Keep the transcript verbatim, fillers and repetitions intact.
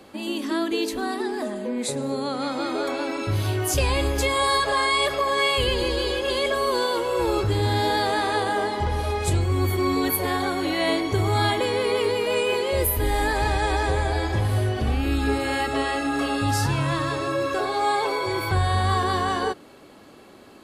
美好的传说，牵着百回忆路歌，祝福草原多绿色，日月伴你向东方。